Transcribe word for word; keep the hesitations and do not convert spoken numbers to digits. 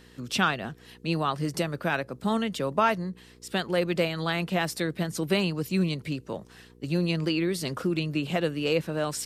China. Meanwhile, his Democratic opponent, Joe Biden, spent Labor Day in Lancaster, Pennsylvania with union people. The union leaders, including the head of the A F L